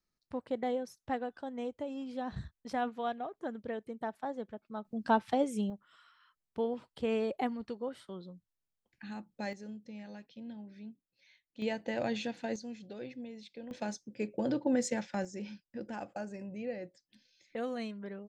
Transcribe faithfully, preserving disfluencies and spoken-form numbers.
Porque daí eu pego a caneta e já, já vou anotando para eu tentar fazer, para tomar com um cafezinho, porque é muito gostoso. Rapaz, eu não tenho ela aqui não, viu? Que até eu acho que já faz uns dois meses que eu não faço, porque quando eu comecei a fazer, eu tava fazendo direto. Eu lembro.